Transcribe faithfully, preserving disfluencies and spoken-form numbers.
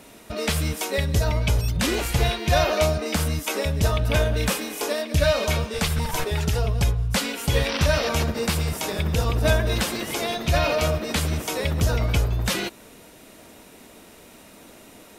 The system down, system down, the system down, turn the system down, the system down, system down, the system down, turn the system down, the system down.